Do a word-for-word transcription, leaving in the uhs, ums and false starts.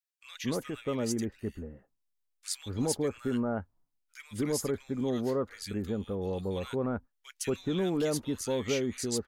Ночи становились теплее. Взмокла спина, Дымов расстегнул ворот брезентового балахона, подтянул лямки сползающего